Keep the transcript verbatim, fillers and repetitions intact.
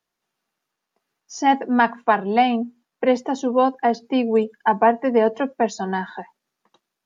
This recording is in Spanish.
Seth MacFarlane presta su voz a Stewie aparte de otros personajes.